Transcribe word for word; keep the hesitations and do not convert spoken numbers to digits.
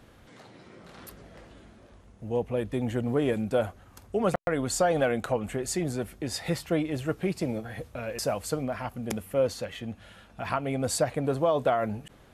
Well played, Ding Junhui, and uh, almost like Harry was saying there in commentary, it seems as if his history is repeating uh, itself, something that happened in the first session uh, happening in the second as well, Darren.